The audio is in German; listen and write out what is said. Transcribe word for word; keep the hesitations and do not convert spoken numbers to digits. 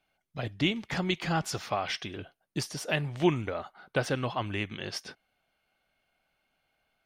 Bei dem Kamikaze-Fahrstil ist es ein Wunder, dass er noch am Leben ist.